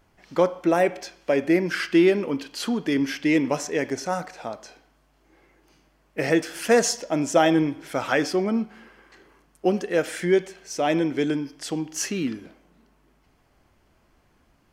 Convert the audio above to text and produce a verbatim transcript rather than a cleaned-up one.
Gott bleibt bei dem stehen und zu dem stehen, was er gesagt hat. Er hält fest an seinen Verheißungen und er führt seinen Willen zum Ziel.